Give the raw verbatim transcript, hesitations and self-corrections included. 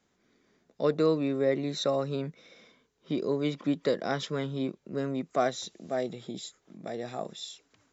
although we rarely saw him, he always greeted us when he when we passed by the his by the house